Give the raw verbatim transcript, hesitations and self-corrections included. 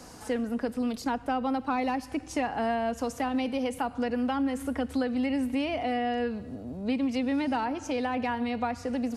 Arkadaşlarımızın katılımı için, hatta bana paylaştıkça e, sosyal medya hesaplarından nasıl katılabiliriz diye e, benim cebime dahi şeyler gelmeye başladı. Biz